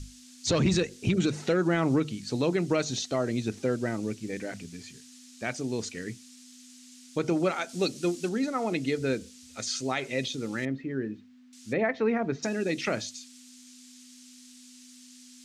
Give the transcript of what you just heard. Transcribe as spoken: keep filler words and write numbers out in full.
So he's a he was a third round rookie. So Logan Bruss is starting. He's a third round rookie they drafted this year. That's a little scary. But the what I, look the, the reason I want to give the a slight edge to the Rams here is they actually have a center they trust.